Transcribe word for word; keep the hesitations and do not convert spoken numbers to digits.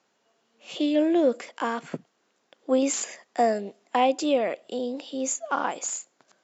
He looked up with an idea in his eyes.